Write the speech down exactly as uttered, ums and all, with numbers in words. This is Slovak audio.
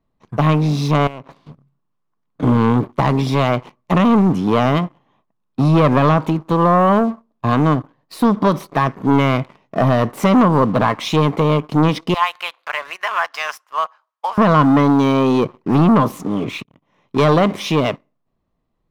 Takže, um, takže trend je, je veľa titulov, áno, sú podstatne e, cenovo drahšie tie knižky, aj keď pre vydavateľstvo oveľa menej výnosnejšie. Je lepšie